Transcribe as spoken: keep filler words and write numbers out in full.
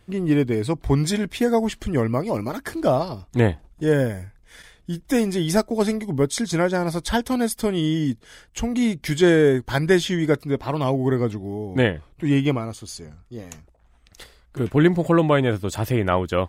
일에 대해서 본질을 피해가고 싶은 열망이 얼마나 큰가. 네. 예. 이때 이제 이 사고가 생기고 며칠 지나지 않아서 찰턴 헤스턴이 총기 규제 반대 시위 같은데 바로 나오고 그래가지고. 네. 또 얘기가 많았었어요. 예. 그 볼링폰 콜럼바인에서도 자세히 나오죠.